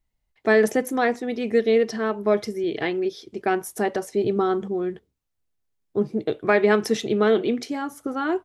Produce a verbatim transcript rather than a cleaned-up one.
Weil das letzte Mal, als wir mit ihr geredet haben, wollte sie eigentlich die ganze Zeit, dass wir Iman holen. Und weil wir haben zwischen Iman und Imtiaz gesagt.